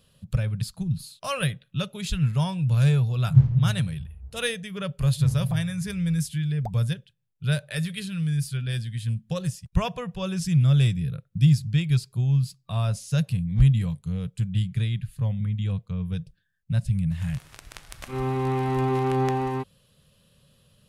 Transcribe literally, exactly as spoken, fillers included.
Private schools. All right, ल question रङ भयो होला माने मैले, तर यति कुरा प्रश्न छ financial मिनिस्ट्रीले budget raw education मिनिस्टरले education policy proper policy नल्याइदिएर these big schools are sucking mediocre to degrade from mediocre with nothing in hand।